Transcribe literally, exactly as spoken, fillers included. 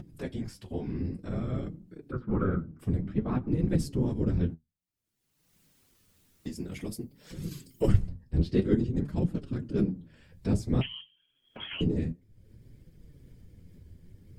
Da ging es darum, äh, das wurde von einem privaten Investor, wurde halt diesen erschlossen. Und dann steht wirklich in dem Kaufvertrag drin, dass man eine